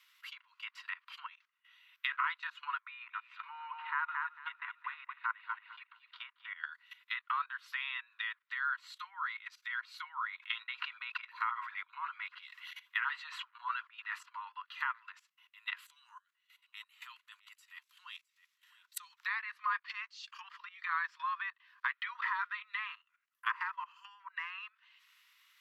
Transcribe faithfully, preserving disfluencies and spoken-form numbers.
people get to that point. And I just want to be a small catalyst in that way to kind of help people get there and understand that their story is their story and they can make it however they want to make it. And I just want to be that small little catalyst in that form and help them get to that point. So that is my pitch. Hopefully you guys love it. I do have a name. I have a whole name.